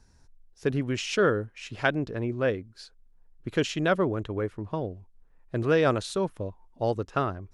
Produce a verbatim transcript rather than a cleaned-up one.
said he was sure she hadn't any legs, because she never went away from home, and lay on a sofa all the time.